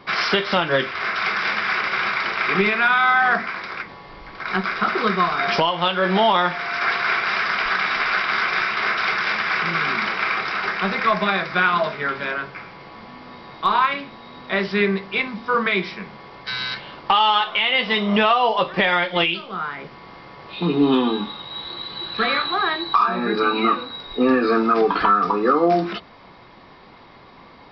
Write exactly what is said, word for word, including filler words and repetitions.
six hundred. Give me an R. A couple of R's. twelve hundred more. Hmm. I think I'll buy a vowel here, Vanna. I as in information. Uh, N as in no, apparently. Mm-hmm. Player one. I as in no, N as in no, apparently. Yo.